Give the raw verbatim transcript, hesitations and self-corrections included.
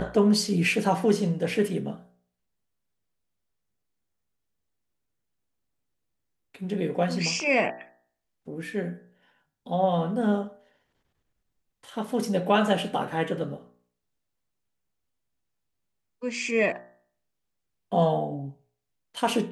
东西是他父亲的尸体吗？跟这个有关不系吗？是，不是。哦，那他父亲的棺材是打开着的吗？不是，哦，他是